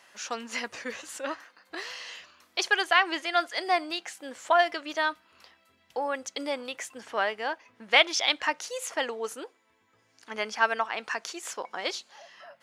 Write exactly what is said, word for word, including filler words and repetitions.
schon sehr böse. Ich würde sagen, wir sehen uns in der nächsten Folge wieder. Und in der nächsten Folge werde ich ein paar Keys verlosen. Denn ich habe noch ein paar Keys für euch.